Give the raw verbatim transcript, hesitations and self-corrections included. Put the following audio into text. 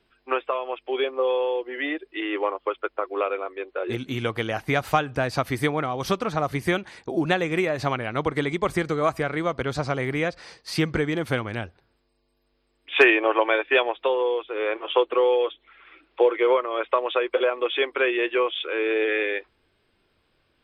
no estábamos pudiendo vivir y bueno, fue espectacular el ambiente allí. Y, y lo que le hacía falta a esa afición, bueno, a vosotros, a la afición, una alegría de esa manera, ¿no? Porque el equipo es cierto que va hacia arriba, pero esas alegrías siempre vienen fenomenal. Sí, nos lo merecíamos todos, eh, nosotros, porque bueno, estamos ahí peleando siempre y ellos... Eh,